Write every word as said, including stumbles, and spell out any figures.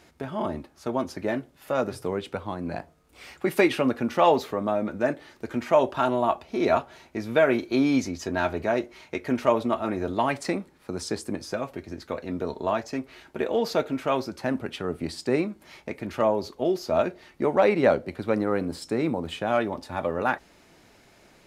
behind. So once again, further storage behind there. If we feature on the controls for a moment then, the control panel up here is very easy to navigate. It controls not only the lighting for the system itself because it's got inbuilt lighting, but it also controls the temperature of your steam. It controls also your radio because when you're in the steam or the shower you want to have a relax.